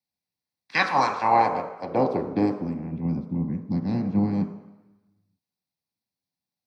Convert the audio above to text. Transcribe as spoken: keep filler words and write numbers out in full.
Kids will enjoy it, but adults are definitely gonna enjoy this movie. Like, I enjoy it.